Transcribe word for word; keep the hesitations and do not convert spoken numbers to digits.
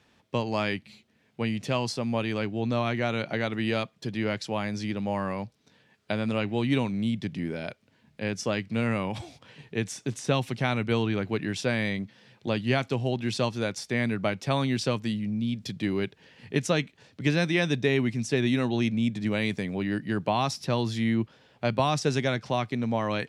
But like when you tell somebody like, well, no, I gotta I gotta be up to do X, Y, and Z tomorrow, and then they're like, well, you don't need to do that. And it's like, no, no, no. It's it's self accountability, like what you're saying. Like you have to hold yourself to that standard by telling yourself that you need to do it. It's like, because at the end of the day, we can say that you don't really need to do anything. Well, your your boss tells you, my boss says I got to clock in tomorrow at